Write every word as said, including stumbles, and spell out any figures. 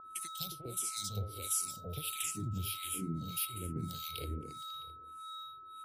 technisch möglichen Fundamente dahinter.